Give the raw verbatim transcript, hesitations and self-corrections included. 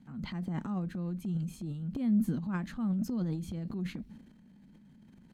他在澳洲进行电子化创作的一些故事。